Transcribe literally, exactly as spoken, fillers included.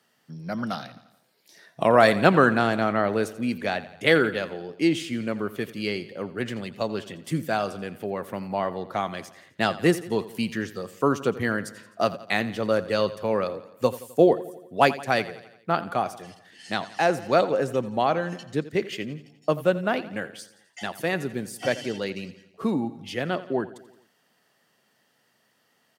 Number nine. All right, number nine on our list, we've got Daredevil, issue number fifty-eight, originally published in two thousand four from Marvel Comics. Now, this book features the first appearance of Angela Del Toro, the fourth White Tiger, not in costume. Now, as well as the modern depiction of the Night Nurse. Now, fans have been speculating who Jenna Ortega